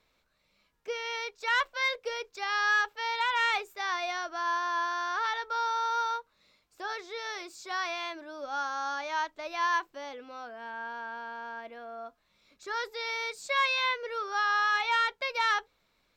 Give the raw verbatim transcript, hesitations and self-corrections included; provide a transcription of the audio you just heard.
Good Jaffel, good Jaffel, araysa barbo. Soju shayem ruayat Jaffel mogaro. Soju shayem ruayat Jaffel.